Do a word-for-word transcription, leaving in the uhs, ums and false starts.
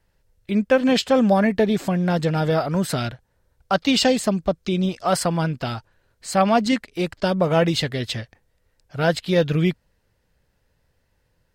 International monetary ફંડના જણાવ્યા અનુસાર અતિશય સંપત્તિની અસમાનતા સામાજિક એકતા બગાડી શકે છે. રાજકીય ધ્રુવી